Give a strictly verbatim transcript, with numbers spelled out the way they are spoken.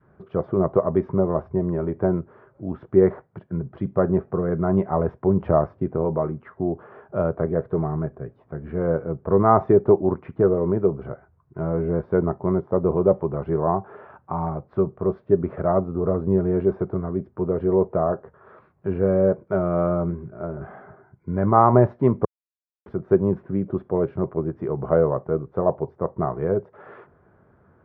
času na to, aby jsme vlastně měli ten úspěch případně v projednání alespoň části toho balíčku, tak jak to máme teď. Takže pro nás je to určitě velmi dobře, že se nakonec ta dohoda podařila, a co prostě bych rád zdůraznil je, že se to navíc podařilo tak, že nemáme s tím předsednictví tu společnou pozici obhajovat. To je docela podstatná věc.